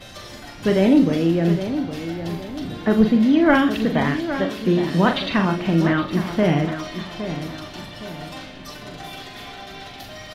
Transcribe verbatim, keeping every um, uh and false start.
But anyway, um, but anyway um, it was a year after that that the Watchtower came out and said,